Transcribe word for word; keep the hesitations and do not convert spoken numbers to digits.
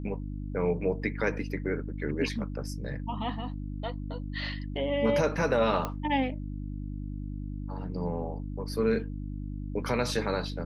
も持って帰ってきてくれた時は嬉しかったですね。えーまあ、た, ただ、はい、あのそれ悲しい話な